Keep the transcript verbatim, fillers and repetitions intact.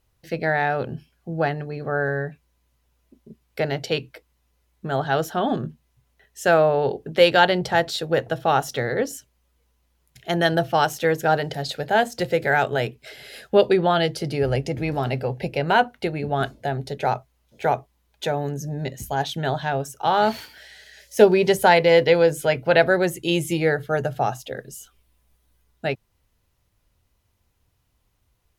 figure out when we were going to take Millhouse home. So they got in touch with the Fosters, and then the Fosters got in touch with us to figure out like what we wanted to do. Like, did we want to go pick him up? Do we want them to drop drop Jones slash Millhouse off? So we decided it was like whatever was easier for the Fosters. Like,